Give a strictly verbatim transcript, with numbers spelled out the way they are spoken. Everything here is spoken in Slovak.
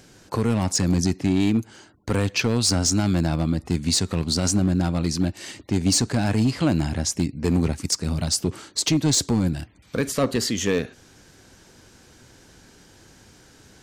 korelácia medzi tým, prečo zaznamenávame tie vysoké, alebo zaznamenávali sme tie vysoké a rýchle nárasty demografického rastu. S čím to je spojené? Predstavte si, že